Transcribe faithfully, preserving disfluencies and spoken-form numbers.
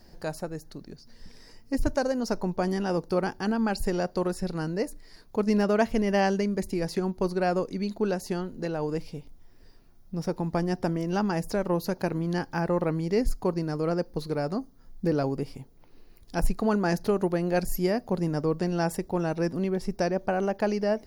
Casa de Estudios. Esta tarde nos acompaña la doctora Ana Marcela Torres Hernández, coordinadora general de investigación, posgrado y vinculación de la U D G. Nos acompaña también la maestra Rosa Carmina Aro Ramírez, coordinadora de posgrado de la U D G, así como el maestro Rubén García, coordinador de enlace con la Red Universitaria para la Calidad